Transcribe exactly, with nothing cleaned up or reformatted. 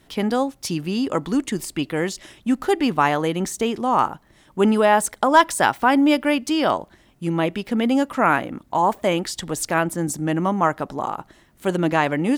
Kindle, T V, or Bluetooth speakers, you could be violating state law. When you ask, Alexa, find me a great deal, you might be committing a crime, all thanks to Wisconsin's minimum markup law. For the MacIver News